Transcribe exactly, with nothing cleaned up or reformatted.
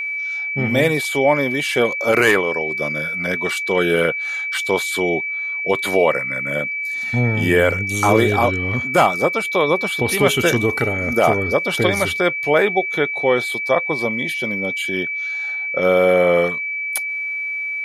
Mm-hmm. Meni su oni više railroadane nego što je što su otvorene, ne? Mm, jer, ali, ali, da, zato što, zato što ti imaš te, do kraja, da, zato što imaš te playbooke koje su tako zamišljeni, znači, e,